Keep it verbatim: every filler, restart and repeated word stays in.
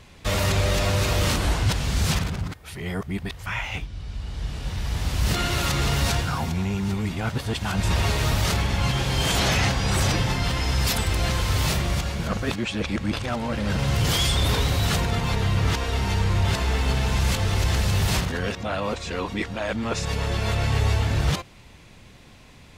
Very bit fight. How many new yapısı nonsense? I bet you should keep reaching out more there. Here's my lecture, will be madness.